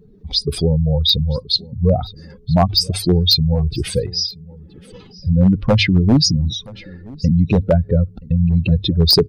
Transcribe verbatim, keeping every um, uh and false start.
mops the floor more, some more, blah, mops the floor some more with your face. And then the pressure releases, and you get back up, and you get to go sit